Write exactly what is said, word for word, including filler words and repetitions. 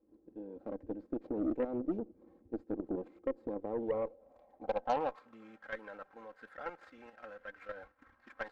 charakterystycznej Irlandii. Jest to również Szkocja, Walia, Bretaña, czyli kraina na północy Francji, ale także hiszpańskie